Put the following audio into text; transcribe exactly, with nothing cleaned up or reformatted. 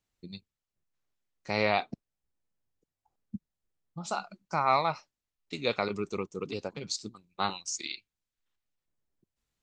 Ini kayak masa kalah tiga kali berturut-turut ya, tapi habis itu menang sih.